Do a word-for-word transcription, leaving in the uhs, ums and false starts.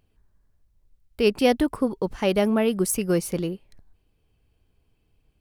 তেতিয়াতো খুব ওফাইডাং মাৰি গুচি গৈছিলি